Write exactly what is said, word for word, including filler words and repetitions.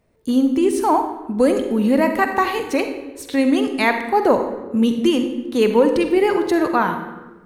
ᱤᱧ ᱛᱤᱥᱦᱚᱸ ᱵᱟᱹᱧ ᱩᱭᱦᱟᱹᱨ ᱟᱠᱟᱫ ᱛᱟᱦᱮᱸ ᱡᱮ ᱥᱴᱨᱤᱢᱤᱝ ᱮᱯ ᱠᱚᱫᱚ ᱢᱤᱫ ᱫᱤᱱ ᱠᱮᱵᱚᱞ ᱴᱤᱵᱷᱤ ᱨᱮ ᱩᱪᱟᱹᱲᱚᱜᱼᱟ ᱾